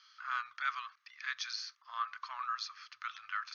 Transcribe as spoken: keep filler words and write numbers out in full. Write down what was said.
and bevel the edges on the corners of the building there.